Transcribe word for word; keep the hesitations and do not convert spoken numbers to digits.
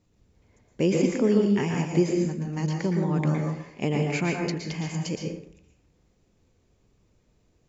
Basically, I have this mathematical model and I tried to test it.